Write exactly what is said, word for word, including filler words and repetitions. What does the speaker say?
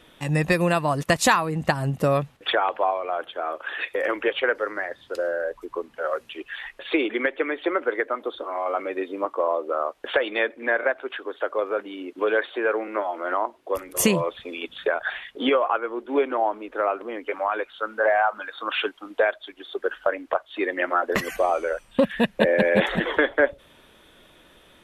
M per una volta. Ciao intanto. Ciao Paola, ciao. È un piacere per me essere qui con te oggi. Sì, li mettiamo insieme perché tanto sono la medesima cosa. Sai, nel, nel rap c'è questa cosa di volersi dare un nome, no? Quando sì. si inizia. Io avevo due nomi, tra l'altro, io mi chiamo Alex Andrea, me ne sono scelto un terzo giusto per far impazzire mia madre e mio padre. eh...